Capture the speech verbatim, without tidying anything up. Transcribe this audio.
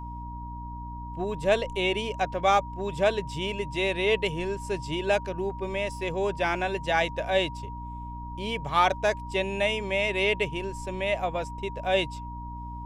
पुझल एरी अथवा पुझल झील जे रेड हिल्स झीलक रूपमे सेहो जानल जाइत अछि, ई भारतक चेन्नइमे रेड हिल्समे अवस्थित अछि।